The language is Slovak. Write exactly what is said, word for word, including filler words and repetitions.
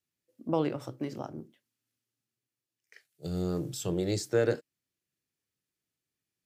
boli ochotní zvládnuť. Um, som minister.